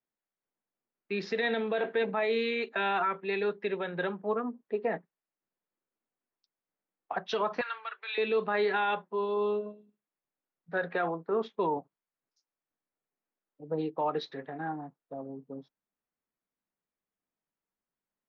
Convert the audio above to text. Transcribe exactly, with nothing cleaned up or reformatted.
तीसरे नंबर पे भाई आप ले लो तिरुवनंतपुरम, ठीक है। और चौथे नंबर पे ले लो भाई आप उधर क्या बोलते हो उसको, भाई एक और स्टेट है ना, क्या बोलते हैं उसको?